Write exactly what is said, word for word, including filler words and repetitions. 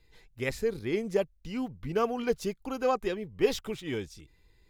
গ্যাসের রেঞ্জ আর টিউব বিনামূল্যে চেক করে দেওয়াতে আমি বেশ খুশি হয়েছি।